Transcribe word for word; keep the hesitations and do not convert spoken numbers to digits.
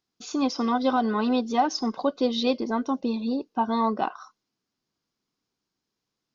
La piscine et son environnement immédiat sont protégés des intempéries par un hangar.